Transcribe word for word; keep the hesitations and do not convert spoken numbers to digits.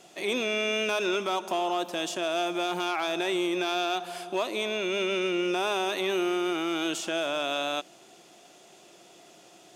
إن البقرة تشابه علينا وإنا إن شاء